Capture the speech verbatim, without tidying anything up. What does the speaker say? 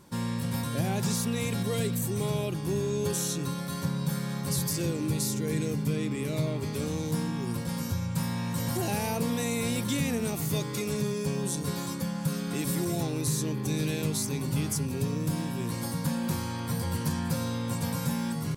I just need a break from all the bullshit. So tell me straight up, baby, are we done? How the man you getting, I'll fucking lose it. If you want something else, then get to moving.